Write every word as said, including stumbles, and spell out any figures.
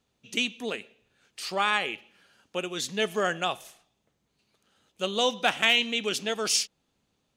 deeply, tried, but it was never enough. The love behind me was never strong.